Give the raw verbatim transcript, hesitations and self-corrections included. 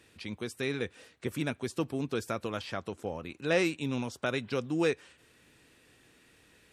cinque Stelle, che fino a questo punto è stato lasciato fuori. Lei in uno spareggio a due